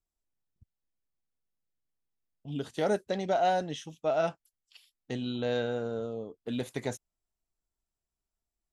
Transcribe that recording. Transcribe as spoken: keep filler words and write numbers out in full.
الاختيار التاني بقى نشوف بقى ال- الافتكاسات.